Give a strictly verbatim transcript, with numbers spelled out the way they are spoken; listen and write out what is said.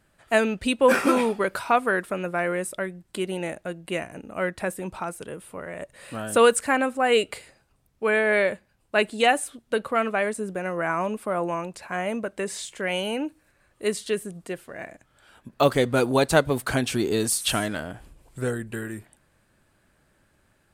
And people who recovered from the virus are getting it again or testing positive for it. Right. So it's kind of like we're like, yes, the coronavirus has been around for a long time, but this strain is just different. Okay, but what type of country is China? Very dirty.